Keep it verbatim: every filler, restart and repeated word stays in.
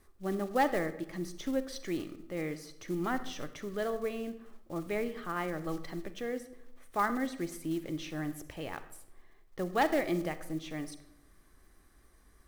When the weather becomes too extreme, there's too much or too little rain, or very high or low temperatures, farmers receive insurance payouts. The weather index insurance